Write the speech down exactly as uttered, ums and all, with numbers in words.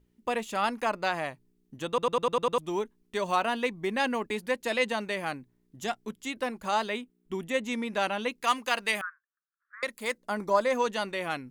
ਪਰੇਸ਼ਾਨ ਕਰਦਾ ਹੈ ਜਦੋਂ ਮਜ਼ਦੂਰ ਤਿਉਹਾਰਾਂ ਲਈ ਬਿਨਾਂ ਨੋਟਿਸ ਦੇ ਚਲੇ ਜਾਂਦੇ ਹਨ ਜਾਂ ਉੱਚੀ ਤਨਖ਼ਾਹ ਲਈ ਦੂਜੇ ਜ਼ਿਮੀਂਦਾਰਾਂ ਲਈ ਕੰਮ ਕਰਦੇ ਹਨ। ਫਿਰ ਖੇਤ ਅਣਗੌਲੇ ਹੋ ਜਾਂਦੇ ਹਨ।